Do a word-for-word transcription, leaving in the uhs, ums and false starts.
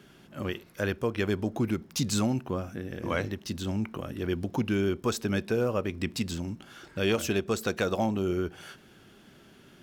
Oui, à l'époque, il y avait beaucoup de petites ondes, quoi. Et, ouais. Des petites ondes, quoi. Il y avait beaucoup de postes émetteurs avec des petites ondes. D'ailleurs, ouais. sur les postes à cadran de...